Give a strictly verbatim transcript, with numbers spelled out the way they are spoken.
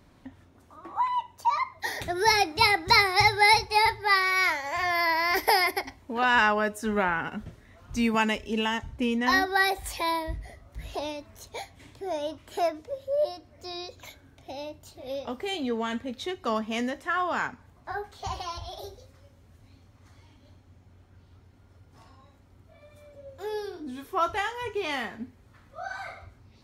Wow, what's wrong? Do you want to eat dinner? I want to picture, picture, picture. Okay, you want picture? Go hand the towel up. Okay. Mm. Did you fall down again?